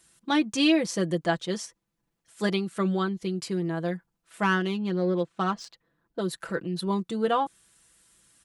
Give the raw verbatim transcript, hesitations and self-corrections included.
"My dear," said the Duchess, flitting from one thing to another, frowning and a little fussed, "those curtains won't do at all."